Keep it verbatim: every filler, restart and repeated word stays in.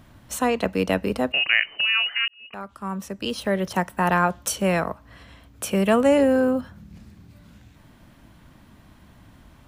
site, w w w dot com, so be sure to check that out too. Toodaloo!